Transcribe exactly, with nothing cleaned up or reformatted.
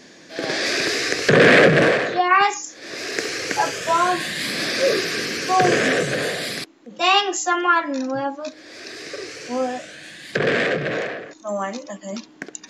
Yes, a bomb. Oh. Thanks, someone, whoever. What? No one. Okay.